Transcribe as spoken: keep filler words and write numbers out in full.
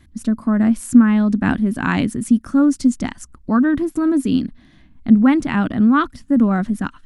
Mister Cordyce smiled about his eyes as he closed his desk, ordered his limousine, and went out and locked the door of his office.